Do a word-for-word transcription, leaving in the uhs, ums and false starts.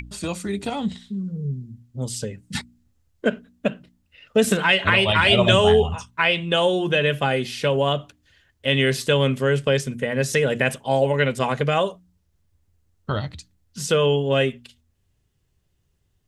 feel free to come. We'll see. Listen, I I, like, I, I know like I know that if I show up and you're still in first place in fantasy, like that's all we're gonna talk about. Correct. So like